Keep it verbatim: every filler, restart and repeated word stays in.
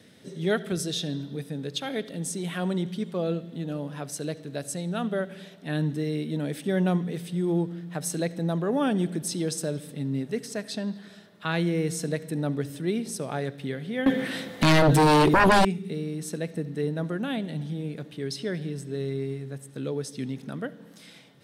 your position within the chart and see how many people, you know, have selected that same number. And uh, you know, if you're num if you have selected number one, you could see yourself in uh, this section. I uh, selected number three, so I appear here. And uh, Uri uh, selected the number nine, and he appears here. He is the that's the lowest unique number.